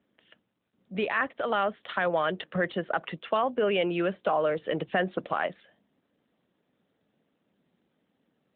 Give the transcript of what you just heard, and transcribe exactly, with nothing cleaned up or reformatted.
The act allows Taiwan to purchase up to twelve billion U S dollars in defense supplies.